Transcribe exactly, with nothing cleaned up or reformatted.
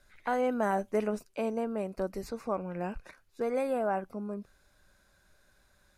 Además de los elementos de su fórmula, suele llevar como